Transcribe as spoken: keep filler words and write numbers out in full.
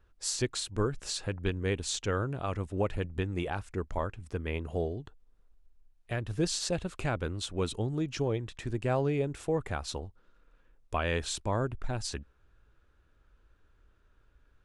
Six berths had been made astern out of what had been the after part of the main hold, and this set of cabins was only joined to the galley and forecastle by a sparred passage.